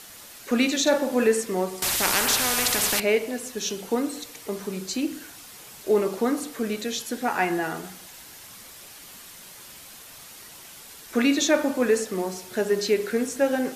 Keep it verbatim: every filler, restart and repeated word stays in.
Politischer Populismus veranschaulicht das Verhältnis zwischen Kunst und Politik, ohne Kunst politisch zu vereinnahmen. Politischer Populismus präsentiert Künstlerinnen